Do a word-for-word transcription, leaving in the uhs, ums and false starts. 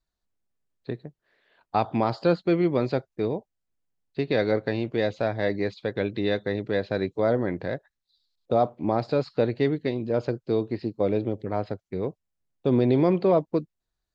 ठीक है। आप मास्टर्स पे भी बन सकते हो। ठीक है, अगर कहीं पे ऐसा है गेस्ट फैकल्टी या कहीं पे ऐसा रिक्वायरमेंट है, तो आप मास्टर्स करके भी कहीं जा सकते हो, किसी कॉलेज में पढ़ा सकते हो। तो मिनिमम तो आपको